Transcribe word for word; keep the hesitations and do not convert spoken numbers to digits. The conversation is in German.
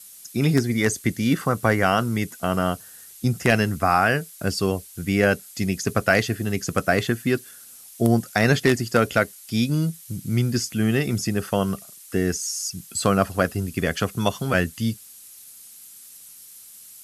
Ähnliches wie die S P D vor ein paar Jahren mit einer internen Wahl, also wer die nächste Parteichefin, der nächste Parteichef wird. Und einer stellt sich da klar gegen Mindestlöhne im Sinne von, das sollen einfach weiterhin die Gewerkschaften machen, weil die